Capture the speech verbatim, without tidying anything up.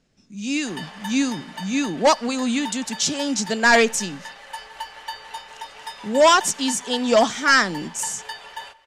You, you, you, what will you do to change the narrative? What is in your hands?